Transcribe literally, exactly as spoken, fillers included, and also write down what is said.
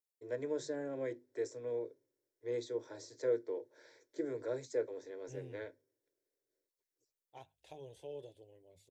何も知らないまま行って、その名称を発しちゃうと、気分害しちゃうかもしれまうん。せんね。あ、多分そうだと思います。